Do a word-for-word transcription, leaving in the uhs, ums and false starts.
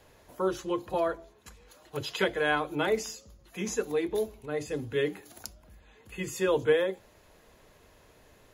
First look part, let's check it out. Nice, decent label, nice and big. Heat seal big.